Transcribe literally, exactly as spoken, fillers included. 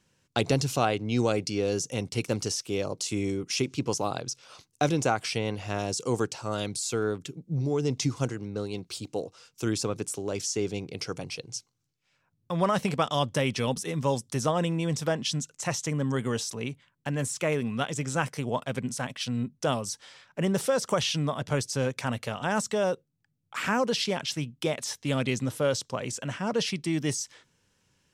identify new ideas and take them to scale to shape people's lives. Evidence Action has, over time, served more than two hundred million people through some of its life-saving interventions. And when I think about our day jobs, it involves designing new interventions, testing them rigorously, and then scaling them. That is exactly what Evidence Action does. And in the first question that I posed to Kanika, I ask her, how does she actually get the ideas in the first place? And how does she do this